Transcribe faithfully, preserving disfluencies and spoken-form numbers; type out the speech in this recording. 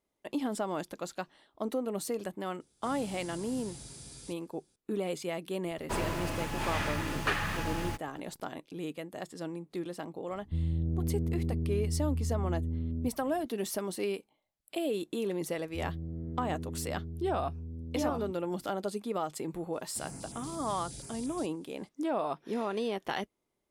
No ihan samoista, koska on tuntunut siltä, että ne on aiheina niin, niin kuin yleisiä ja geneerisiä, että niistä ei kukaan voi puhua mitään jostain liikenteestä. Se on niin tylsän kuulonen. Mutta sitten yhtäkkiä se onkin semmoinen, että mistä on löytynyt semmoisia ei-ilmiselviä ajatuksia. Joo. Ja se on tuntunut musta aina tosi kivalta siinä puhuessa, että aah, ai noinkin. Joo, Joo niin, että et,